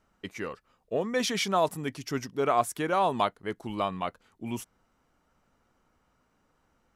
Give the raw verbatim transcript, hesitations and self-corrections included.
gerekiyor. on beş yaşın altındaki çocukları askere almak ve kullanmak, uluslararası